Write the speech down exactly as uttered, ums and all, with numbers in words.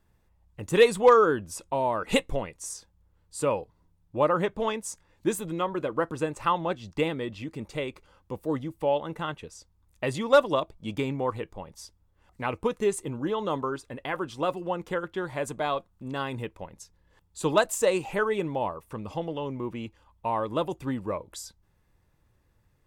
And today's words are hit points. So, what are hit points? This is the number that represents how much damage you can take before you fall unconscious. As you level up, you gain more hit points. Now, to put this in real numbers, an average level one character has about nine hit points. So let's say Harry and Marv from the Home Alone movie are level three rogues.